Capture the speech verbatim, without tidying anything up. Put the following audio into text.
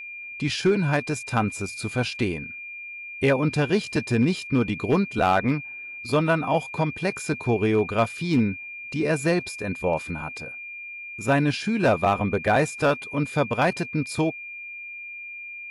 die Schönheit des Tanzes zu verstehen. Er unterrichtete nicht nur die Grundlagen, sondern auch komplexe Choreografien, die er selbst entworfen hatte. Seine Schüler waren begeistert und verbreiteten Zob